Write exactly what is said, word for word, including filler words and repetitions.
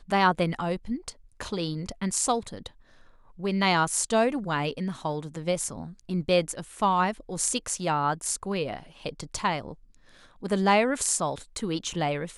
They are then opened, cleaned and salted, when they are stowed away in the hold of the vessel, in beds of five or six yards square, head to tail, with a layer of salt to each layer of